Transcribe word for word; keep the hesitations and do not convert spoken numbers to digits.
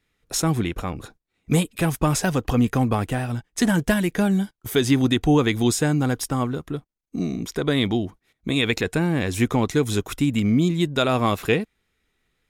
sans vous les prendre. Mais quand vous pensez à votre premier compte bancaire, tu sais, dans le temps à l'école, là, vous faisiez vos dépôts avec vos scènes dans la petite enveloppe. Là. Hum, c'était bien beau. Mais avec le temps, ce vieux compte-là vous a coûté des milliers de dollars en frais.